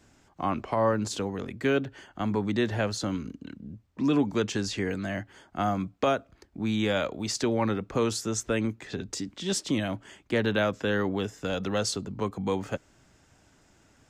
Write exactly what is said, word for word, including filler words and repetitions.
on par and still really good, um, but we did have some little glitches here and there, um, but we uh, we still wanted to post this thing to, to just, you know, get it out there with uh, the rest of the Book of Boba Fett.